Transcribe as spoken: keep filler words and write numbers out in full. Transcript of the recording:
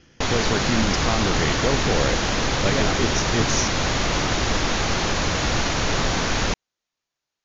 place where humans congregate. Go for it. Like yeah. it, it's it's